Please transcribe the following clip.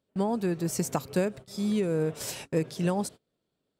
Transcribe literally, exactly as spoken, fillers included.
de, de ces startups qui, euh, qui lancent